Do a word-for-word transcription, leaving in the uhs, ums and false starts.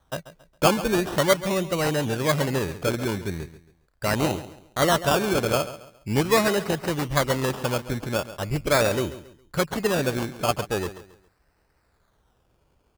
Company సమర్థవంతమైన నిర్వహణను కలిగి ఉంటుంది. కానీ అలా కాని యెడల నిర్వహణ చర్చ విభాగంలో సమర్పించిన అభిప్రాయాలు ఖచ్చితమైనవి కాకపోవచ్చు.